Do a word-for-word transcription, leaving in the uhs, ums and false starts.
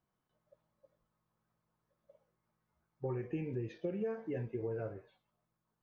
Boletín de Historia y Antigüedades.